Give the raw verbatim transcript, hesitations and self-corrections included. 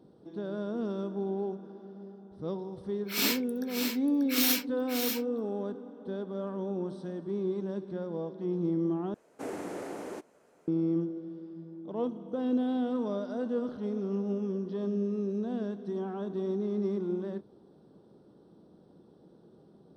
تابوا فاغفر للذين تابوا واتبعوا سبيلك وقهم عذاب ربنا وأدخلهم جنات عدن التي